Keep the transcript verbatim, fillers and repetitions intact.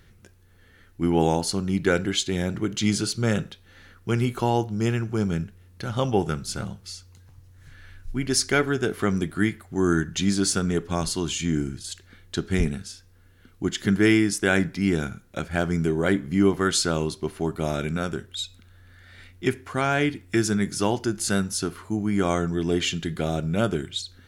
We will also need to understand what Jesus meant when he called men and women to humble themselves. We discover that from the Greek word Jesus and the apostles used, tapenes, which conveys the idea of having the right view of ourselves before God and others. If pride is an exalted sense of who we are in relation to God and others,